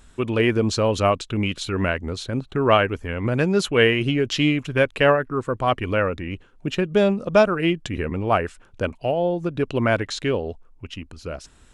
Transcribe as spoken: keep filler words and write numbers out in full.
would lay themselves out to meet Sir Magnus and to ride with him, and in this way he achieved that character for popularity which had been a better aid to him in life than all the diplomatic skill which he possessed.